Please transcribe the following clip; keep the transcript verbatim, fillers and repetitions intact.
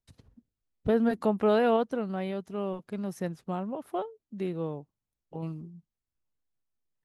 Pues me compró de otro, no hay otro que no sea en smartphone. Digo, un...